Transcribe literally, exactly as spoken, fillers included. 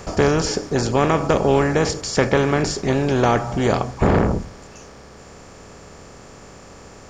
Pils is one of the oldest settlements in Latvia.